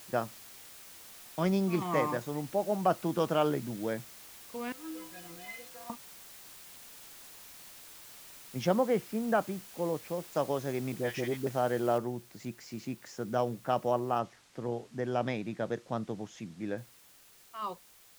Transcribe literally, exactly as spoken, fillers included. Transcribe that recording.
Da. O in Inghilterra, oh. sono un po' combattuto tra le due. Come? Diciamo che fin da piccolo c'ho sta cosa che mi piacerebbe fare la Route sessantasei da un capo all'altro dell'America per quanto possibile. Ah, ok.